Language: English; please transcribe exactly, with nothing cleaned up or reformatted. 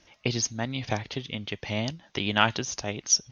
It is manufactured in Japan, the United States,